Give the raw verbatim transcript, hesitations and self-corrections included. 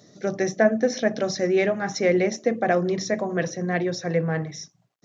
Los protestantes retrocedieron hacia el este para unirse con mercenarios alemanes.